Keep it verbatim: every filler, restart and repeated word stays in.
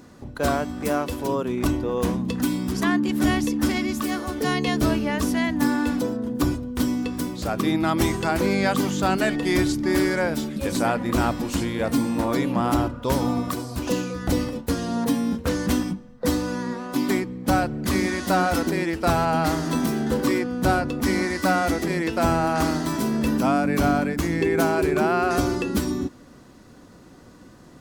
Κάτι αφορητό. Σαν τη φράση ξέρεις τι έχω κάνει εγώ για σένα. Σαν την αμηχανία στους ανελκυστήρες και σαν την απουσία του νοήματος. Τίτα τύριτα ρωτήριτα, τίτα τύριτα ρωτήριτα, ταριράρι τυριράριρα.